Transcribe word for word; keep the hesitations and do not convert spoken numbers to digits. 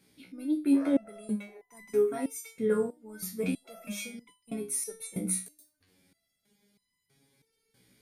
Many people believe that the revised law was very deficient in its substance.